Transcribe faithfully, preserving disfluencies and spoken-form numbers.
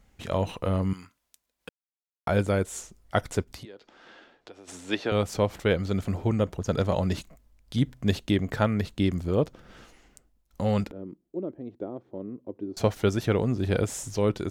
auch ähm, allseits akzeptiert, dass es sichere Software im Sinne von hundert Prozent einfach auch nicht gibt, nicht geben kann, nicht geben wird. Und ähm, unabhängig davon, ob diese Software sicher oder unsicher ist, sollte es